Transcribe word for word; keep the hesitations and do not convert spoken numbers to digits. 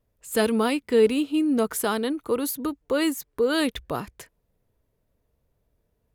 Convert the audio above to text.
سرمایہ کٲری ہنٛدۍ نقصانن کوٚرس بہٕ پٔزۍ پٲٹھۍ پتھ۔